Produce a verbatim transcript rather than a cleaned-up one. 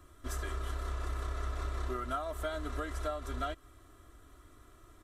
stage. We will now fan the brakes down to ninety.